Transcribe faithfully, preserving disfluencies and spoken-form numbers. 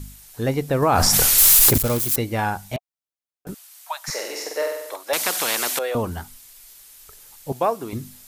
λέγεται Rust και πρόκειται για ένα που εξελίσσεται τον δέκατο ένατο αιώνα. Ο Baldwin